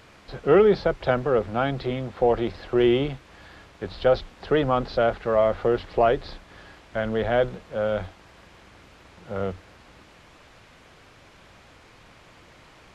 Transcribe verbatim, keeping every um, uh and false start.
Early September of nineteen forty-three. It's just three months after our first flights, and we had uh, uh,